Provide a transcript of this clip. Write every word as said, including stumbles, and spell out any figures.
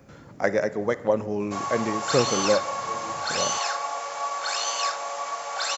I can, I can whack one hole and they circle that. Yeah.